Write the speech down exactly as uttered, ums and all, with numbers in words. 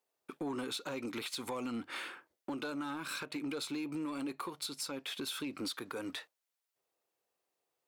ohne es eigentlich zu wollen, und danach hatte ihm das Leben nur eine kurze Zeit des Friedens gegönnt.